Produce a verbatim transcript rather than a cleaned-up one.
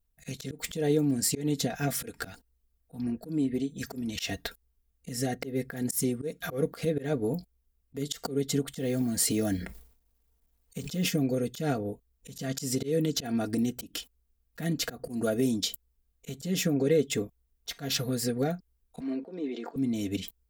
ekirikukirayo omu nsi yoona ekya Africa omu nkumi ibiri ikumi n'eshatu. Ezatebeekanisiibwe abarikuhebera bo b'ekikorwa ekirikukirayo omu nsi yoona. Ekyeshongoro kyabo ekyakizireyo n'ekya magnetic kandi kikakundwa baingi. Ekyeshongoro ekyo kikashohozebwa omu nkumi ibiri ikumi n'ebiri.